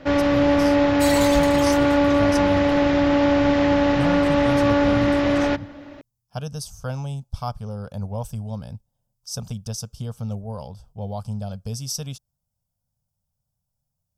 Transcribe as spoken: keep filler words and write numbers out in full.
How did this friendly, popular, and wealthy woman simply disappear from the world while walking down a busy city?